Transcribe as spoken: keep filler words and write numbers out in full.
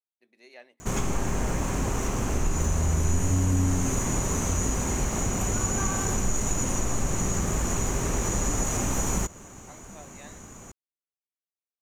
Bir de yani kanka yani